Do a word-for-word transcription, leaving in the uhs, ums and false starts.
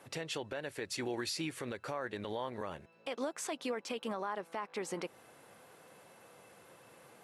potential benefits you will receive from the card in the long run. It looks like you are taking a lot of factors into